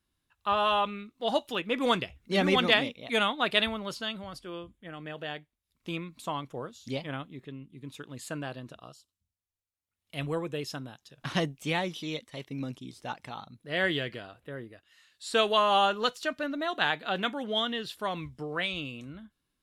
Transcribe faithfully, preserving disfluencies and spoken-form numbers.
Um, well, hopefully, maybe one day. Maybe yeah, maybe one day. Maybe, yeah. You know, like anyone listening who wants to, uh, you know, mailbag theme song for us. Yeah. You know, you can you can certainly send that in to us. And where would they send that to? Uh, D I G at typing monkeys dot com. There you go. There you go. So uh, let's jump in the mailbag. Uh, number one is from Brain.